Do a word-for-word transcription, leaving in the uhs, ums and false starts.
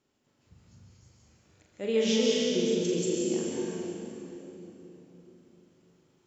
режи без десять